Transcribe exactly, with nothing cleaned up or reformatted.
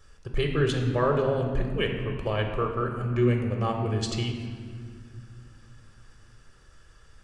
"The papers in Bardell and Pickwick," replied Perker, undoing the knot with his teeth.